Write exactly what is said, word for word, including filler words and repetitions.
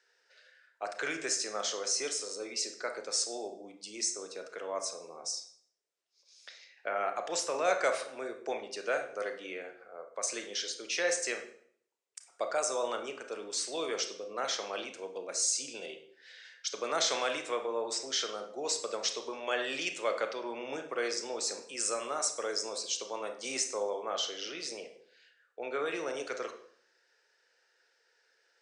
открытости нашего сердца зависит, как это слово будет действовать и открываться в нас. Апостол Иаков, мы помните, да, дорогие, последней шестой части, показывал нам некоторые условия, чтобы наша молитва была сильной, чтобы наша молитва была услышана Господом, чтобы молитва, которую мы произносим и за нас произносит, чтобы она действовала в нашей жизни. Он говорил о некоторых